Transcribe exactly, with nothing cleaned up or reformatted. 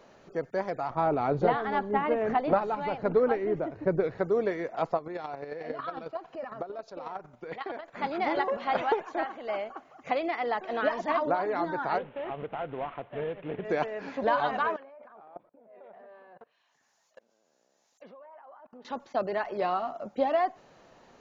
ارتاحت على حالها عن جد. لا انا بتعرف خلينا لا لحظه خدوا لي ايدها خدوا لي اصابيعها هيك. لا عم بفكر عم بلش العد. لا بس خليني اقول لك بهالوقت شغله، خليني اقول لك انه عن جد لا هي عم بتعد عم بتعد واحد اثنين ثلاثه. لا عم بعمل هيك جوال اوقات مشبصه برايها. بيارات